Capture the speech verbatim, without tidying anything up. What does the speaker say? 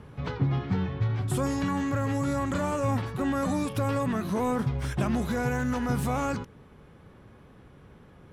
Soy un hombre muy honrado, que me gusta lo mejor. Las mujeres no me faltan.